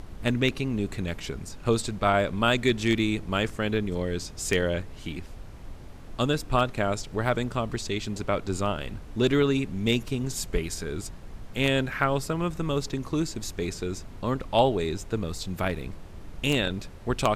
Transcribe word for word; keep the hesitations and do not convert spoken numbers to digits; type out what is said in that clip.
and Making New Connections, hosted by my good Judy, my friend and yours, Sarah Heath. On this podcast, we're having conversations about design, literally making spaces, and how some of the most inclusive spaces aren't always the most inviting. And we're talking